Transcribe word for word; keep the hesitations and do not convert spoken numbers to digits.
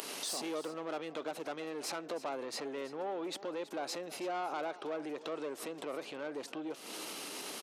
Sí, otro nombramiento que hace también el Santo Padre es el de nuevo obispo de Plasencia al actual director del Centro Regional de Estudios